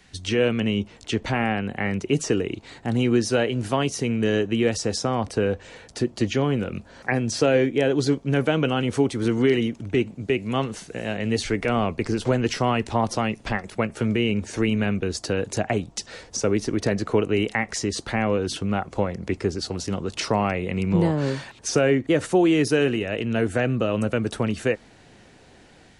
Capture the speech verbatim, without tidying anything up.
Germany, Japan and Italy, and he was uh, inviting the, the U S S R to, to, to join them. And so, yeah, it was a, November nineteen forty was a really big, big month uh, in this regard, because it's when the Tripartite Pact went from being three members to, to eight. So we, we tend to call it the Axis powers from that point, because it's obviously not the Tri anymore. No. So, yeah, four years earlier, in November, on November twenty-fifth,